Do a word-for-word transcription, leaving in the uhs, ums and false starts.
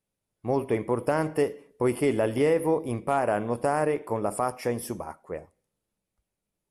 Molto importante poiché l'allievo impara a nuotare con la faccia in subacquea.